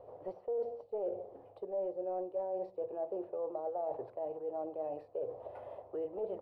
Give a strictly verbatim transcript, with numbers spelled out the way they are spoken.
This first step to me is an ongoing step, and I think for all my life it's going to be an ongoing step. We admitted